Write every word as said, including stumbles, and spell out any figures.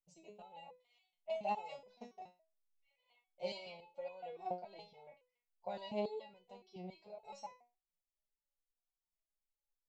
Así que está bien. Está bien. Eh, pero volvemos al colegio, a ver. ¿Cuál es el elemento químico? O sea,